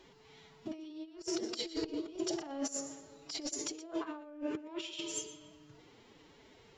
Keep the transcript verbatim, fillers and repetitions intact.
They used to beat us to steal our brushes.